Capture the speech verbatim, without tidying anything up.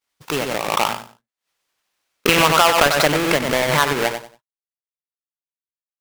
tiedokkaan. Ilman kaukaista liikenteen hälyä